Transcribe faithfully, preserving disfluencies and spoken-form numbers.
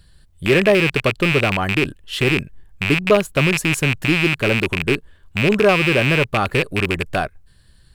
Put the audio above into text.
இரண்டாயிரத்து பத்தொன்பதாம் ஆண்டில், Sherin big pass Tamil season த்ரீயில் கலந்து கொண்டு மூன்றாவது ரன்னர் அப் ஆக உருவெடுத்தார்.